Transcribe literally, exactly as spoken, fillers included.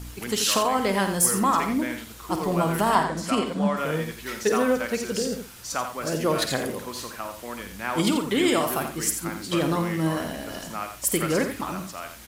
Tyckte Charlie, hennes man, att hon var värd en film. Hur upptäckte du George Carlin? Det gjorde jag faktiskt genom Stig Björkman.